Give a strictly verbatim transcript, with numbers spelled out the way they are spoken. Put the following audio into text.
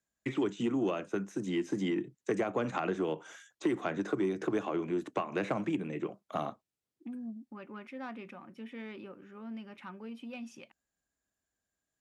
做记录啊，自自己自己在家观察的时候，这款是特别特别好用，就是绑在上臂的那种啊。嗯，我我知道这种，就是有时候那个常规去验血。